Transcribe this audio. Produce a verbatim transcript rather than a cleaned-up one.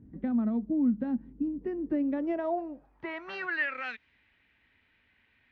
Cámara oculta intenta engañar a un temible radio.